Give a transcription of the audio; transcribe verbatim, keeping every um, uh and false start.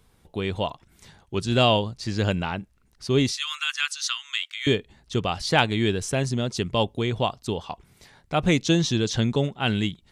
规划。我知道其实很难，所以希望大家至少每个月就把下个月的三十秒简报规划做好，搭配真实的成功案例，